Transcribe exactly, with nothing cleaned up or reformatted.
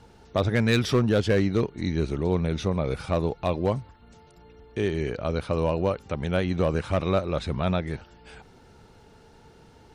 Pasa que Nelson ya se ha ido y desde luego Nelson ha dejado agua, eh, ha dejado agua, también ha ido a dejarla la semana que...